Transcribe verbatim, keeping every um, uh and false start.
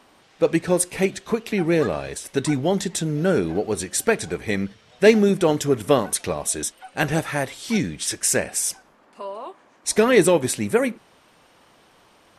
But because Kate quickly realised that he wanted to know what was expected of him, they moved on to advanced classes and have had huge success. Paul? Sky is obviously very